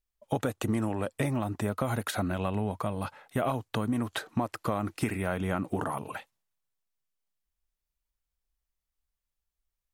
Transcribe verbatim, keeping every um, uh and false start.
opetti minulle englantia kahdeksannella luokalla ja auttoi minut matkaan kirjailijan uralle.